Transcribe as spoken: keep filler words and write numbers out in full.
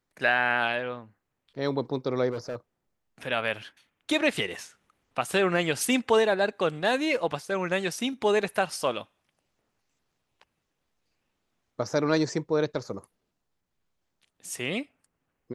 Claro. Es un buen punto, no lo había pensado. Pero a ver, ¿qué prefieres? ¿Pasar un año sin poder hablar con nadie o pasar un año sin poder estar solo? Pasar un año sin poder estar solo. ¿Sí?